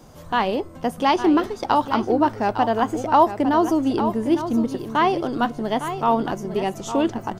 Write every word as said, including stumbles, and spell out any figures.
frei. Das gleiche mache ich auch am Oberkörper. Da lasse ich auch genauso wie im Gesicht die Mitte frei und mache den Rest braun, also die ganze Schulter